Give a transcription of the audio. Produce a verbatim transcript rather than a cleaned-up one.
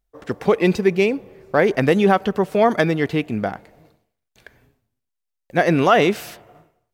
you're put into the game, right? And then you have to perform, and then you're taken back. Now, in life,